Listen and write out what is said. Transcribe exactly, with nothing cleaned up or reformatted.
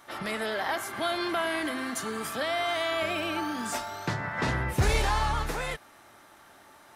May the last one burn into flames.